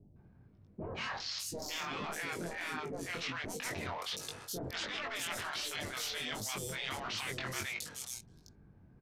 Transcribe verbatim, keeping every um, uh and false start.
Yes, you know, and, and it's ridiculous. It's going to be interesting to see what the Oversight Committee